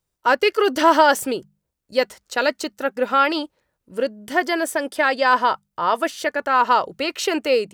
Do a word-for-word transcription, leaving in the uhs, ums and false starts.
अतिक्रुद्धः अस्मि यत् चलच्चित्रगृहाणि वृद्धजनसङ्ख्यायाः आवश्यकताः उपेक्ष्यन्ते इति।